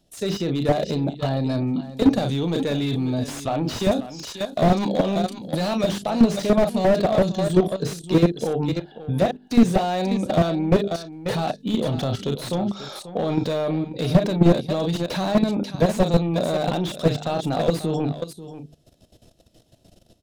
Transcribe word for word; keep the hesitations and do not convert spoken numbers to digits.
Ich hier wieder in einem Interview mit der lieben Swantje ähm, und wir haben ein spannendes Thema für heute ausgesucht. Es geht um Webdesign äh, mit K I-Unterstützung und ähm, ich hätte mir, glaube ich, keinen besseren äh, Ansprechpartner aussuchen